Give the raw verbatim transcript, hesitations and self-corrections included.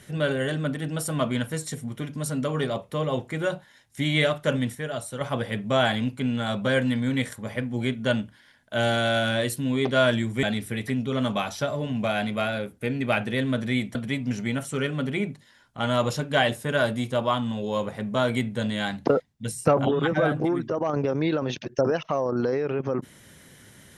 ريال مدريد مثلا ما بينافسش في بطولة مثلا دوري الأبطال أو كده، في أكتر من فرقة الصراحة بحبها يعني. ممكن بايرن ميونخ بحبه جدا. آه اسمه ايه ده، اليوفي. يعني الفرقتين دول انا بعشقهم، بقى- يعني بقى- فاهمني، بعد ريال مدريد. مدريد مش بينافسوا ريال مدريد، انا بشجع الفرقة دي طبعا وبحبها جدا يعني. بس طب اهم حاجة عندي والليفربول بال- طبعا جميلة، مش بتتابعها ولا ايه الريفر؟